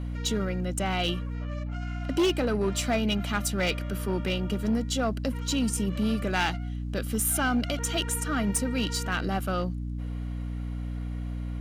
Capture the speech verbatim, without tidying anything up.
during the day. A bugler will train in Catterick before being given the job of duty bugler, but for some it takes time to reach that level.